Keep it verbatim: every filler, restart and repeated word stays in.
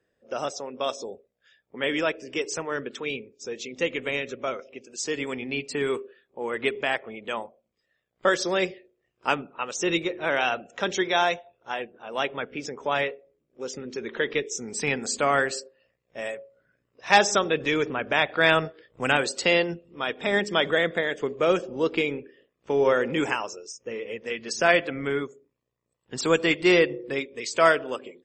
the hustle and bustle. Or maybe you like to get somewhere in between so that you can take advantage of both. Get to the city when you need to, or get back when you don't. Personally, I'm, I'm a city, or a country guy. I, I like my peace and quiet, listening to the crickets and seeing the stars. It has something to do with my background. When I was ten, my parents, my grandparents were both looking for new houses. They, they decided to move. And so what they did, they, they started looking.